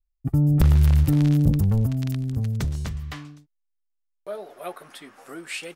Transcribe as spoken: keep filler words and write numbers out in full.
Well, welcome to Brew Shed